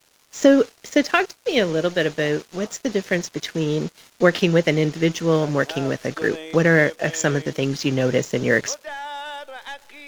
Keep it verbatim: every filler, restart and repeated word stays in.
So so talk to me a little bit about what's the difference between working with an individual and working with a group? What are, uh, some of the things you notice in your ex